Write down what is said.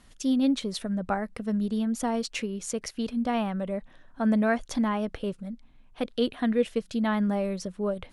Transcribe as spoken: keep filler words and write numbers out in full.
fifteen inches from the bark of a medium-sized tree six feet in diameter on the North Tenaya pavement, had eight hundred fifty-nine layers of wood.